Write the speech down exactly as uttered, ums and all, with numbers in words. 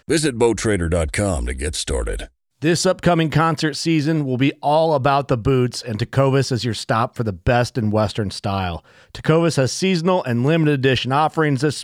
Visit boat trader dot com to get started. This upcoming concert season will be all about the boots, and Tecovas is your stop for the best in Western style. Tecovas has seasonal and limited edition offerings this